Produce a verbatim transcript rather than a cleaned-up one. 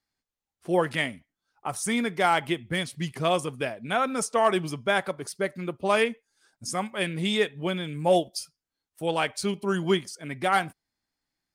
for a game. I've seen a guy get benched because of that. Not in the start, he was a backup expecting to play, and some and he had went and moped for like two, three weeks, and the guy